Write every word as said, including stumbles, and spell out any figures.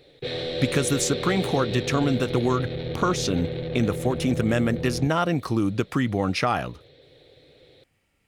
because the Supreme Court determined that the word person in the fourteenth Amendment does not include the preborn child.